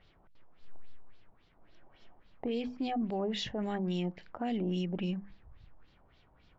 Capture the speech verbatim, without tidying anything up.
песня больше монет колибри